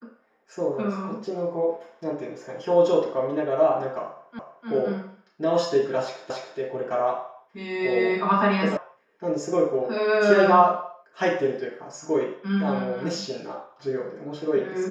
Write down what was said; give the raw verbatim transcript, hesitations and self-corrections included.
そうなんです、うん、こっちのこうなんていうんですかね、表情とか見ながらなんかこう、うんうん、直していくらしくて、これからへえ、わかりやすい。なんですごいこう気合が入ってるというか、すごい、うん、あの熱心な授業で面白いです。